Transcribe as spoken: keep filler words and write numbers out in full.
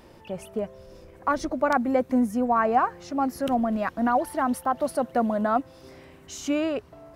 chestie. Aș cumpăra bilet în ziua aia și m-am dus în România. În Austria am stat o săptămână și